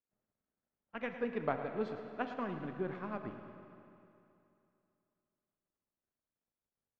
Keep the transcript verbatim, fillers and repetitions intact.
I got thinking about that. Listen, that's not even a good hobby.